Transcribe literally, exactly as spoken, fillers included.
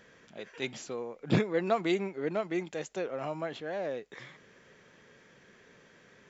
I think so. we're not being we're not being tested on how much, right?